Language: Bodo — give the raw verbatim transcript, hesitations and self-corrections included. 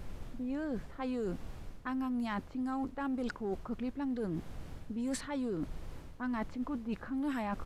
बियो सायो। आं आंनि आथिङाव डाम्बेलखौ खोख्लैफ्लांदों। बियो सायो। आं आथिंखौ दिखांनो हायाखै।